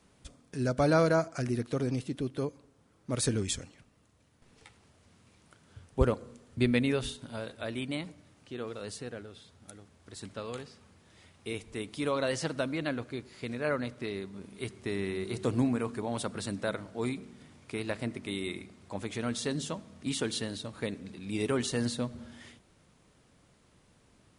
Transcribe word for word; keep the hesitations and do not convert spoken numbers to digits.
la palabra al director del instituto, Marcelo Bisoño. Bueno, bienvenidos al I N E. Quiero agradecer a los, a los presentadores. Este, quiero agradecer también a los que generaron este, este, estos números que vamos a presentar hoy, que es la gente que confeccionó el censo, hizo el censo, lideró el censo.